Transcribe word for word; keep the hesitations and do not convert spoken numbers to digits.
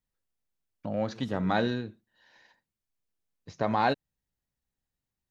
No, es que ya mal, está mal.